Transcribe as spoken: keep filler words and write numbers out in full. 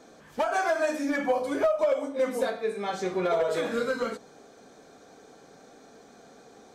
Whatever let in n'importe où, il y a quoi with n'importe. Ça que je marche là.